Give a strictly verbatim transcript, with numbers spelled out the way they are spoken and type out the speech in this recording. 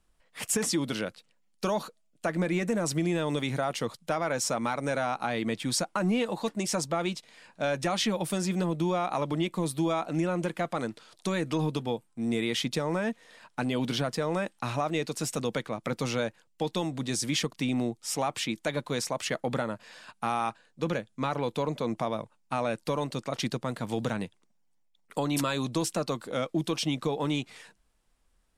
Chce si udržať troch takmer jedenásť miliónových hráčoch, Tavaresa, Marnera a aj Matthewsa, a nie je ochotný sa zbaviť e, ďalšieho ofenzívneho dua alebo niekoho z dua Nylander-Kapanen. To je dlhodobo neriešiteľné a neudržateľné a hlavne je to cesta do pekla, pretože potom bude zvyšok tímu slabší, tak ako je slabšia obrana. A dobre, Marleau, Thornton, Pavel, ale Toronto tlačí topánka v obrane. Oni majú dostatok e, útočníkov, oni